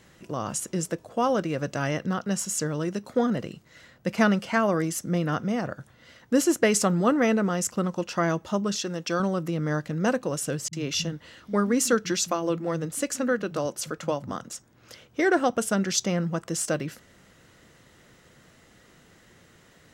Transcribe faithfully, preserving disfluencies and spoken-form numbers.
loss is the quality of a diet, not necessarily the quantity. The counting calories may not matter. This is based on one randomized clinical trial published in the Journal of the American Medical Association, where researchers followed more than six hundred adults for twelve months. Here to help us understand what this study